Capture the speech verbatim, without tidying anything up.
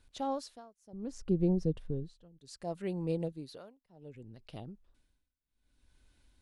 Charles felt some misgivings at first on discovering men of his own color in the camp.